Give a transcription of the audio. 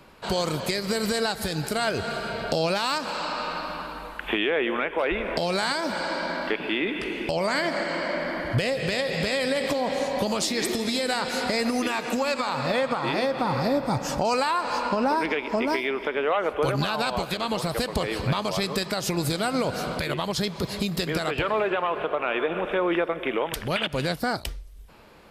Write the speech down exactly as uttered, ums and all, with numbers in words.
Porque es desde la central. ¿Hola? Sí, hay un eco ahí. ¿Hola? ¿Que sí? ¿Hola? Ve, ve, ve el eco como si estuviera en una cueva. Eva, ¿sí? Eva, Eva. ¿Hola? ¿Hola? ¿Y qué, ¿Hola? ¿Y qué quiere usted que yo haga? Pues nada, ¿por qué vamos a hacer? Pues vamos a intentar solucionarlo, pero vamos a intentar... Mire, yo no le he llamado a usted para nada y déjeme usted hoy ya tranquilo, hombre. Bueno, pues ya está.